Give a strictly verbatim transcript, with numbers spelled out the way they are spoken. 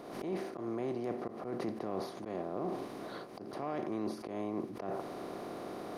If a media property does well, the tie-ins gain that